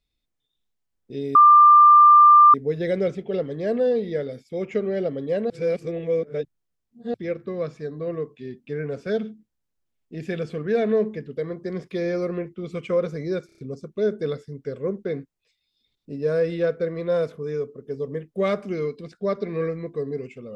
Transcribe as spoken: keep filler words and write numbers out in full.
Eh, voy llegando a las cinco de la mañana y a las ocho o nueve de la mañana se hacen un modo de despierto haciendo lo que quieren hacer. Y se les olvida, ¿no? Que tú también tienes que dormir tus ocho horas seguidas. Si no se puede, te las interrumpen. Y ya ahí ya terminas jodido, porque dormir cuatro y otras cuatro no es lo mismo que dormir ocho, la verdad.